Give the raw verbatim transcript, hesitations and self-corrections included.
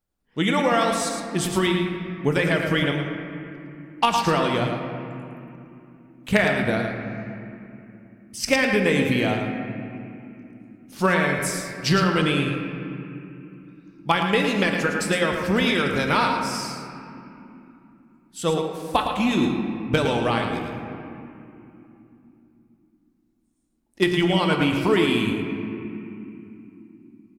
Well, you know where else is free, where they have freedom? Australia, Canada, Scandinavia, France, Germany. By many metrics, they are freer than us. So, fuck you, Bill O'Reilly. If you want to be free,